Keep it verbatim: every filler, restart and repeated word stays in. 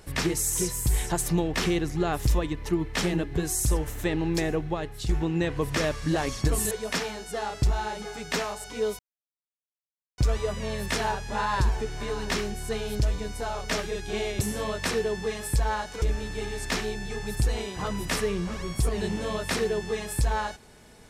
Yes, I smoke haters live fire through cannabis. So fam, no matter what, you will never rap like this. Throw your hands up high if you got skills. Throw your hands up high if you're feeling insane. Or you talk or your game. North to the west side, throw me, yeah, you scream, you insane. I'm insane, I'm insane. From the north to the west side.